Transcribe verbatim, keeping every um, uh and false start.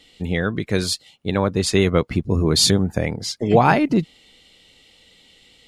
here because you know what they say about people who assume things. Why did